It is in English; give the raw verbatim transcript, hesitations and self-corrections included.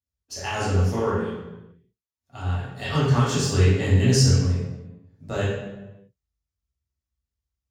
as an authority, uh, unconsciously and innocently. But